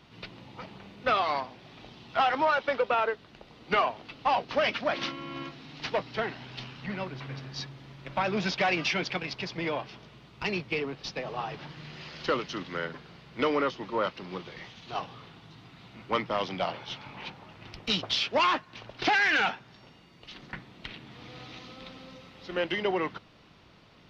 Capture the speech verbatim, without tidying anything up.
No. Uh, the more I think about it, no. Oh, wait, wait. Look, Turner, you know this business. If I lose this guy, the insurance companies kiss me off. I need Gator to stay alive. Tell the truth, man. No one else will go after him, will they? No. One thousand dollars. Each. What? Turner! So, man, do you know what it'll...